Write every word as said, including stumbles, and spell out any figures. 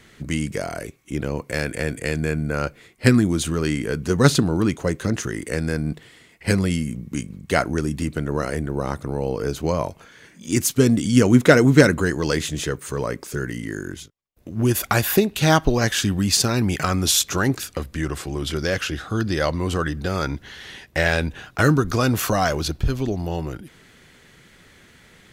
B guy, you know, and and and then uh, Henley was really uh, the rest of them were really quite country, and then Henley got really deep into into rock and roll as well. It's been, you know, we've got we've had a great relationship for like thirty years. With, I think Capitol actually re-signed me on the strength of Beautiful Loser. They actually heard the album; it was already done, and I remember Glenn Frey was a pivotal moment.